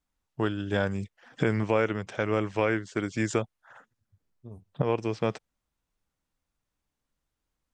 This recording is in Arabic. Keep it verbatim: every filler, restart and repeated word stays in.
وال يعني الانفايرمنت حلوة، الفايبز لذيذة. مم. أنا برضه سمعت